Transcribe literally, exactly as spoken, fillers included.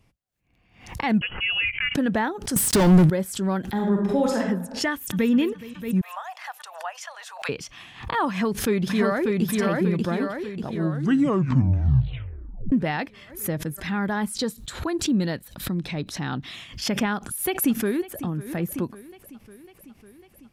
And about to storm the restaurant our reporter has just been in, you might have to wait a little bit. Our health food hero, health food hero, taking a break, hero, but will reopen. Bag, Surfers Paradise, just twenty minutes from Cape Town. Check out Sexy Foods on Facebook.